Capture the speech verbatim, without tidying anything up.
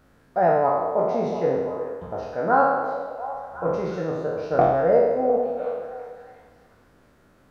Evo, očišćen paškanat, očišćenu šargarepu,